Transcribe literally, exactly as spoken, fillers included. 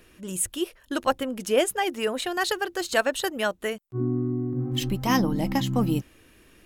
bliskich lub o tym, gdzie znajdują się nasze wartościowe przedmioty. W szpitalu lekarz powiedział: